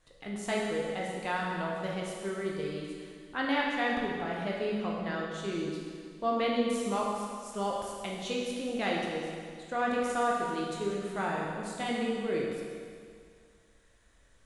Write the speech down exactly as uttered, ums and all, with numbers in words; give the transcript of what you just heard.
and sacred as the garden of the Hesperides, are now trampled by heavy hobnailed shoes, while men in smocks, slops, and sheepskin gaiters stride excitedly to and fro or stand in groups,